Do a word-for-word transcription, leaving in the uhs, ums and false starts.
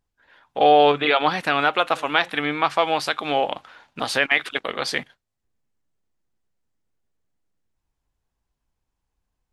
O digamos, está en una plataforma de streaming más famosa como, no sé, Netflix o algo así.